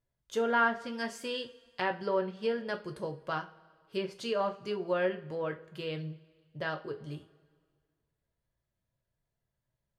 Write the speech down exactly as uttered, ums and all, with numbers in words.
ꯆꯣꯂꯥꯁꯤꯡ ꯑꯁꯤ ꯑꯦꯕꯂꯣꯟ ꯍꯤꯜꯅ ꯄꯨꯊꯣꯛꯄ history of the world ꯕꯣꯔꯗ ꯒꯦꯝꯗ ꯎꯠꯂꯤ꯫